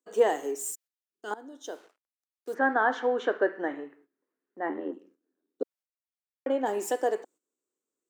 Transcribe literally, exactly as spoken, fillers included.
कधी आहेस? कानुचक, तुझा नाश होऊ शकत नाही. नाही. तू नाहीसा करता